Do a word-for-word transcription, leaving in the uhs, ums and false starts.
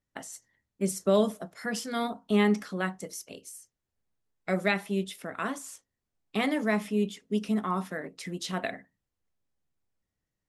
is both a personal and collective space, a refuge for us and a refuge we can offer to each other.